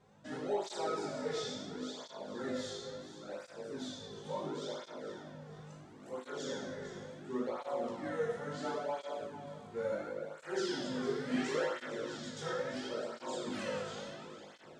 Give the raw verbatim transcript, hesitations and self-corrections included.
What size of messages of race that for this modern sector? For during the whole period, for example, the Christians were in Turkey, Turkish as a